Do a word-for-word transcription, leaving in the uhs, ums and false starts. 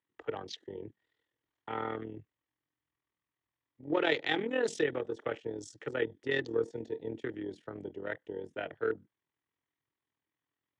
put on screen. Um, what I am going to say about this question is, because I did listen to interviews from the director, is that her